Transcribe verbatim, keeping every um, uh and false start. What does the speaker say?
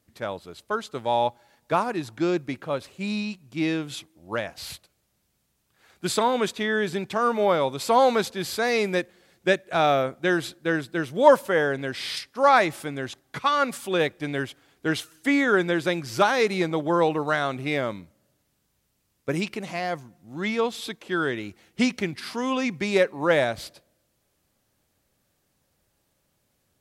tells us. First of all, God is good because He gives rest. The psalmist here is in turmoil. The psalmist is saying that, that uh, there's, there's, there's warfare and there's strife and there's conflict and there's, there's fear and there's anxiety in the world around him. But he can have real security. He can truly be at rest